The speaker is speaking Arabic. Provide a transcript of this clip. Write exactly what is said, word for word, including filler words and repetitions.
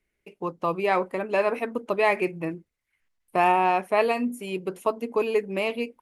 والطبيعة والكلام ده، انا بحب الطبيعة جدا. ففعلا انتي بتفضي كل دماغك